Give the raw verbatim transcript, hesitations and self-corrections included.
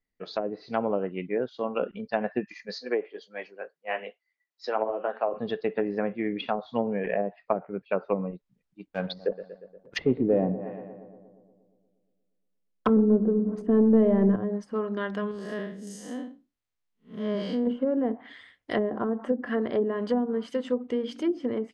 Sadece sinemalara geliyor. Sonra internete düşmesini bekliyorsun mecburen. Yani sinemalardan kalkınca tekrar izleme gibi bir şansın olmuyor eğer ki farklı bir platforma gitmemişse. Bu şekilde yani. Anladım. Sen de yani aynı sorunlardan Şimdi şöyle, eee, artık, hani, eğlence anlayışı da çok değiştiği için